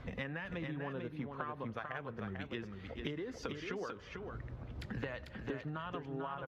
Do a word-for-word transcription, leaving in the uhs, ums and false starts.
And that may be one of the few problems I have with the movie is it is so short that there's not a lot of